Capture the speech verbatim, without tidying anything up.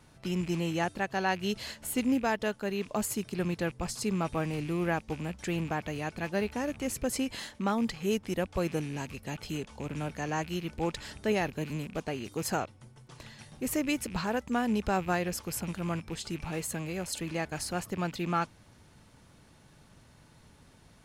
तीन दिने यात्राका लागि सिडनीबाट करिब अस्सी किलोमिटर पश्चिममा पर्ने लुरा पुग्न ट्रेनबाट यात्रा गरेका र त्यसपछि माउन्ट हेतिर पैदल लागेका थिए। कोरोनरका लागि रिपोर्ट तयार गरिने बताइएको छ। यसैबीच भारतमा निपा भाइरसको संक्रमण पुष्टि भएसँगै अस्ट्रेलियाका स्वास्थ्य मन्त्री मार्क